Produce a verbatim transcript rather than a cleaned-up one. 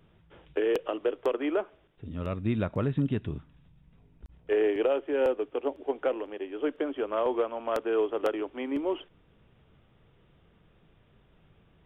Eh, Alberto Ardila. Señor Ardila, ¿cuál es su inquietud? Eh, gracias, doctor Juan Carlos. Mire, yo soy pensionado, gano más de dos salarios mínimos.